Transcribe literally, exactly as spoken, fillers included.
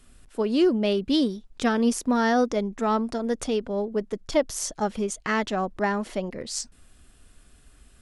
For you, maybe. Johnny smiled and drummed on the table with the tips of his agile brown fingers.